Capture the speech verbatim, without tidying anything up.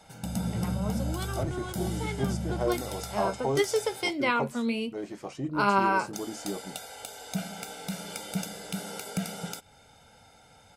And I'm always like, well, I don't know what the sign look like. Uh, but this is a fin down for me. Uh,